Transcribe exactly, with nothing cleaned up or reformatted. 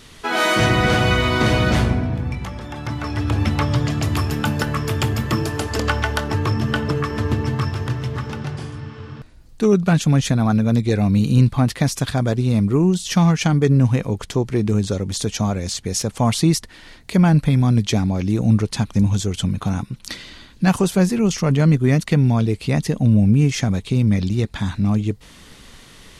درود بر شما شنوندگان گرامی. این پادکست خبری امروز چهارشنبه نه اکتبر دو هزار و بیست و چهار اس‌بی‌اس فارسی است که من پیمان جمالی اون رو تقدیم حضورتون میکنم. نخست وزیر استرالیا میگوید که مالکیت عمومی شبکه ملی پهنای